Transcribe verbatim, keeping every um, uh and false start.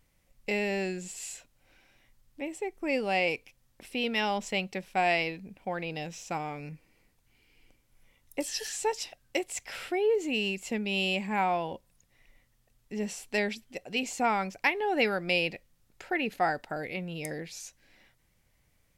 is basically like female sanctified horniness song. It's just such, it's crazy to me how just there's these songs, I know they were made pretty far apart in years,